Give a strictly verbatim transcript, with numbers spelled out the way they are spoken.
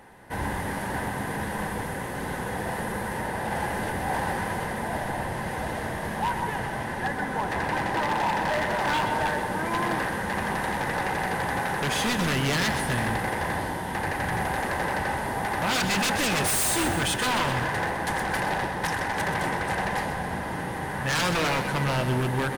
They're shooting the yak thing. Wow, dude, that thing is super strong. Now they're all coming out of the woodwork.